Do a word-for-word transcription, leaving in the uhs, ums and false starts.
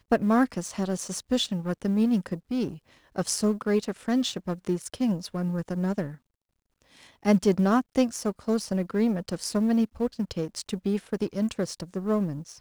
But Marcus had a suspicion what the meaning could be of so great a friendship of these kings one with another, and did not think so close an agreement of so many potentates to be for the interest of the Romans.